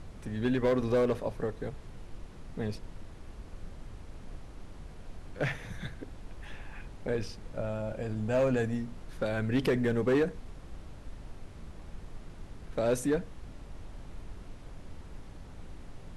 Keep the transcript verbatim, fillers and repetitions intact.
تجيبي لي برضه دولة في افريقيا. ماشي. ماشي. آه الدولة دي في امريكا الجنوبية، في اسيا.